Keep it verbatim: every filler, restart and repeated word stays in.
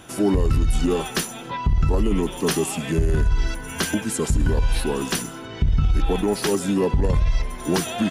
Fola jodi a, parler notre tendance si gagne. Pour qui ça c'est rap choisi. Et pendant on choisit rap là, on